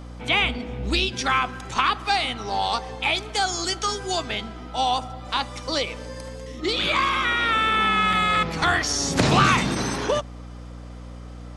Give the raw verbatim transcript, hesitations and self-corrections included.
Then we dropped Papa-in-law and the little woman off a cliff. Yeah! Curse splat!